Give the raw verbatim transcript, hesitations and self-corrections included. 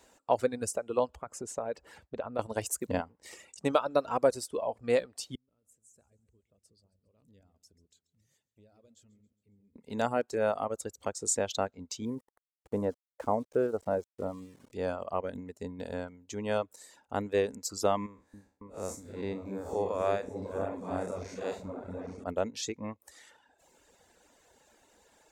auch wenn ihr eine Standalone-Praxis seid, mit anderen Rechtsgebieten. Ja. Ich nehme an, dann arbeitest du auch mehr im Team, als jetzt der Eigenbrötler zu sein, oder? Ja, absolut. Wir arbeiten schon in, innerhalb der Arbeitsrechtspraxis sehr stark im Team. Ich bin jetzt Counsel, das heißt, ähm, wir arbeiten mit den ähm, Junior-Anwälten zusammen, äh, Mandanten schicken.